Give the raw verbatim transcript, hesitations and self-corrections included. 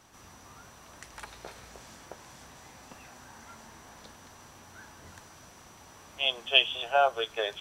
In case you have a case.